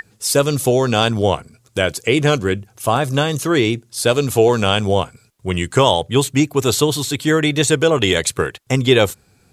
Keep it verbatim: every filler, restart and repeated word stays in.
seven four nine one. That's eight hundred, five nine three, seven four nine one. When you call, you'll speak with a Social Security disability expert and get a